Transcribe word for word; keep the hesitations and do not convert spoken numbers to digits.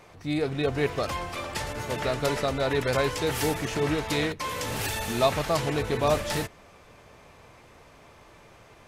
की अगली अपडेट पर इस वक्त जानकारी सामने आ रही है। बहराइच से दो किशोरियों के लापता होने के बाद